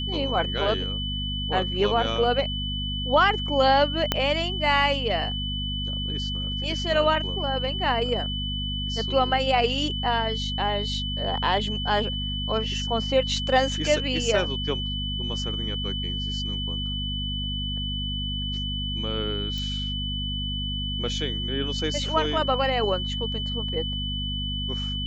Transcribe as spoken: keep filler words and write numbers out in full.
Sim, o Art Club. O Havia o Art Club. O Art Club era em Gaia. Não, mas isso não era. Isso era o Art Club em Gaia. Isso... A tua mãe aí às, às, às, às, aos isso... concertos trans que isso, havia. Isso é do tempo de uma sardinha para quinze, isso não conta. Mas. Mas sim, eu não sei mas se. Mas o foi... Art Club agora é onde? Desculpa interromper-te. Uf,